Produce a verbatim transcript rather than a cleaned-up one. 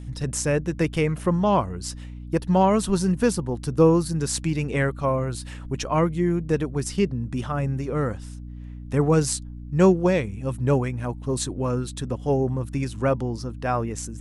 had said that they came from Mars, yet Mars was invisible to those in the speeding air cars, which argued that it was hidden behind the Earth. There was no way of knowing how close it was to the home of these rebels of Dalius'